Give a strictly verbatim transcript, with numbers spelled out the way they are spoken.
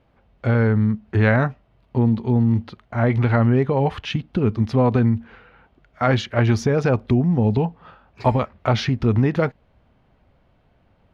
Ähm, ja, und, und eigentlich auch mega oft scheitert. Und zwar dann, er ist, er ist ja sehr, sehr dumm, oder? Aber er scheitert nicht wegen